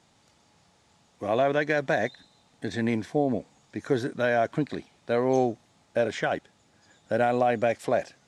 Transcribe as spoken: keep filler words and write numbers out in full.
Well, over they go back, it's an informal, because they are crinkly. They're all out of shape. They don't lay back flat.